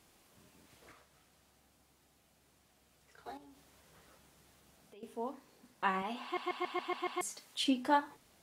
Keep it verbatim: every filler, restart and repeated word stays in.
Day four, I have Chica